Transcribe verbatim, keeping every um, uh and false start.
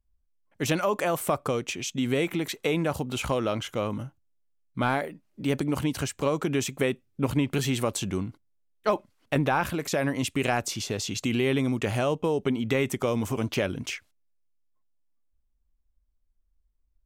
Er zijn ook elf vakcoaches die wekelijks één dag op de school langskomen. Maar die heb ik nog niet gesproken, dus ik weet nog niet precies wat ze doen. Oh, en dagelijks zijn er inspiratiesessies die leerlingen moeten helpen op een idee te komen voor een challenge.